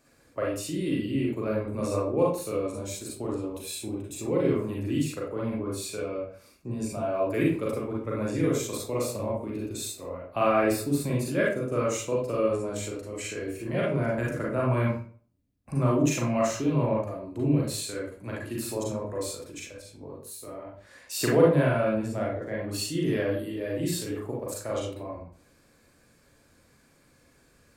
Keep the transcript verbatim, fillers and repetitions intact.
пойти и куда-нибудь на завод, значит, использовать всю эту теорию, внедрить какой-нибудь, не знаю, алгоритм, который будет прогнозировать, что скоро станок выйдет из строя. А искусственный интеллект — это что-то, значит, вообще эфемерное. Это когда мы научим машину там, думать, на какие-то сложные вопросы отвечать. Вот. Сегодня, не знаю, какая-нибудь Сирия или Алиса легко подскажет вам,